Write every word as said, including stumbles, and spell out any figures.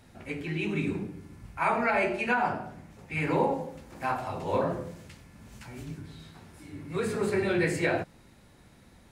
equilibrio, habla equidad, pero da favor a ellos. Nuestro Señor decía,